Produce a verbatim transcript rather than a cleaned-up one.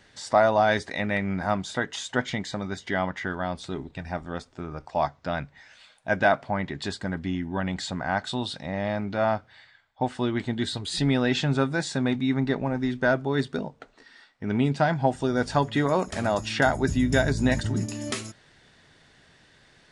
stylized, and then um, start stretching some of this geometry around so that we can have the rest of the clock done. At that point, it's just going to be running some axles, and uh, hopefully we can do some simulations of this and maybe even get one of these bad boys built. In the meantime, hopefully that's helped you out, and I'll chat with you guys next week.